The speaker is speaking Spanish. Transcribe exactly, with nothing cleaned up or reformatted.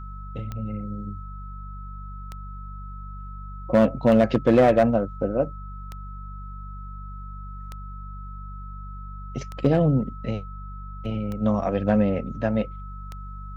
Eh, con, con la que pelea Gandalf, ¿verdad? Es que era un... eh, eh, no, a ver, dame, dame